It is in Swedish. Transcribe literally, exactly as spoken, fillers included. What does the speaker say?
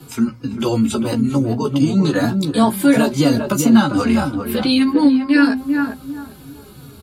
för de som är något yngre ja, för, för att hjälpa sina anhöriga. För det är ju många